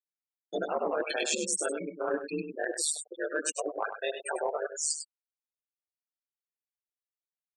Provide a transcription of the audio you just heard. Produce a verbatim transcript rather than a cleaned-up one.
In other locations, the Nairobi has the original white man colours.